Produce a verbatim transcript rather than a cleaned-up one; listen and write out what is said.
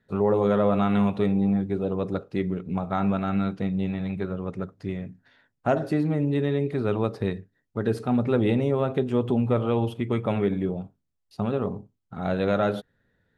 Road वगैरह बनाने हो तो इंजीनियर की ज़रूरत लगती है, बिल- मकान बनाने हो तो इंजीनियरिंग की ज़रूरत लगती है। हर चीज़ में इंजीनियरिंग की ज़रूरत है। बट इसका मतलब ये नहीं हुआ कि जो तुम कर रहे हो उसकी कोई कम वैल्यू हो। समझ रहे हो? आज अगर आज